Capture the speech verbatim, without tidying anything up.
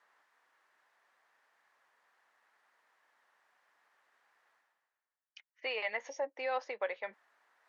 Sí, en ese sentido, sí, por ejemplo.